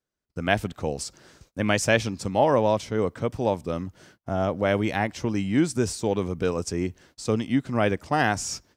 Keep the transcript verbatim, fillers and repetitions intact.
the method calls. In my session tomorrow, I'll show you a couple of them uh, where we actually use this sort of ability so that you can write a class